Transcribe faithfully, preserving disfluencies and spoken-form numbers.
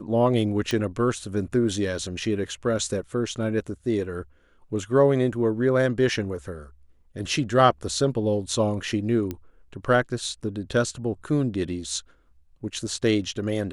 longing which in a burst of enthusiasm she had expressed that first night at the theater was growing into a real ambition with her, and she dropped the simple old song she knew to practice the detestable coon ditties which the stage demanded.